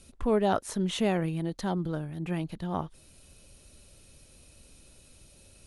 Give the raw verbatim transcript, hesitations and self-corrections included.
poured out some sherry in a tumbler and drank it off.